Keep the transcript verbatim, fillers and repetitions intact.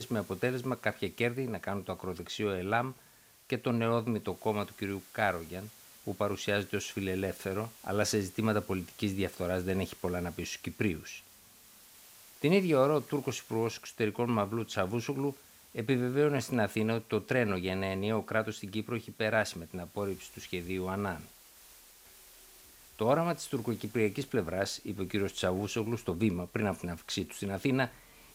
με αποτέλεσμα κάποια κέρδη να κάνουν το ακροδεξιό ΕΛΑΜ και το νεόδμητο κόμμα του κ. Κάρογιαν, που παρουσιάζεται ως φιλελεύθερο, αλλά σε ζητήματα πολιτικής διαφθοράς δεν έχει πολλά να πει στους Κυπρίους. Την ίδια ώρα, ο Τούρκος Υπουργός Εξωτερικών Μαυλούτ Τσαβούσογλου επιβεβαίωνε στην Αθήνα ότι το τρένο για ένα ενιαίο κράτος στην Κύπρο έχει περάσει με την απόρριψη του σχεδίου Ανάν. Το όραμα της τουρκοκυπριακής πλευράς, είπε ο κ. Τσαβούσογλου στο Βήμα πριν από την αύξησή του στην Αθήνα,